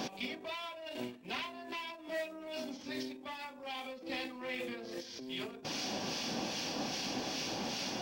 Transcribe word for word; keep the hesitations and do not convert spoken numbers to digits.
Keep on ninety-nine murderers and sixty-five robbers, ten rapists. You're